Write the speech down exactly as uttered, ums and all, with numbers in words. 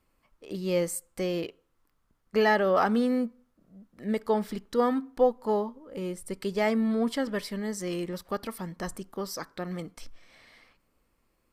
Y este, claro, a mí me conflictúa un poco este, que ya hay muchas versiones de los Cuatro Fantásticos actualmente.